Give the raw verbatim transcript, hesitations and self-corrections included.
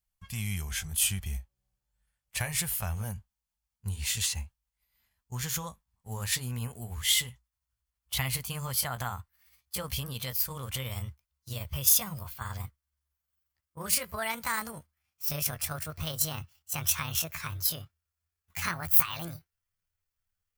地狱有什么区别？禅师反问：你是谁？武士说：我是一名武士。禅师听后笑道：就凭你这粗鲁之人，也配向我发问？武士勃然大怒，随手抽出佩剑向禅师砍去。看我宰了你！